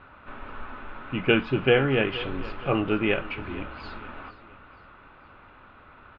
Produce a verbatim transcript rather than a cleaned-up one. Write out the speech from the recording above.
You go to Variations under the Attributes.